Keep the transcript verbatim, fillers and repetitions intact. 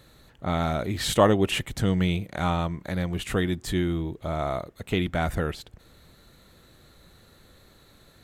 Uh, he started with Shikatumi um, and then was traded to uh, Katie Bathurst.